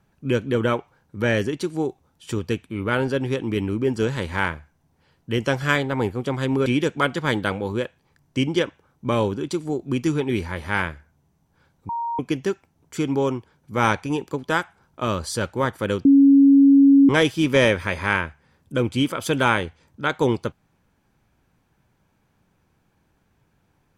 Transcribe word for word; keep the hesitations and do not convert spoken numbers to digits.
được điều động về giữ chức vụ Chủ tịch Ủy ban nhân dân huyện miền núi biên giới Hải Hà. Đến tháng hai năm hai nghìn không trăm hai mươi, Trí được Ban chấp hành Đảng bộ huyện tín nhiệm bầu giữ chức vụ Bí thư huyện ủy Hải Hà. Kiến thức, chuyên môn và kinh nghiệm công tác ở Sở Kế hoạch và Đầu tư. Ngay khi về Hải Hà, đồng chí Phạm Xuân Đài đã cùng tập